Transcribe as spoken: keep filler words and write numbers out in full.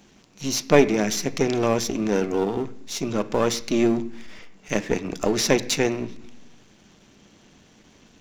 Despite their second loss in a row, Singapore still have an outside chance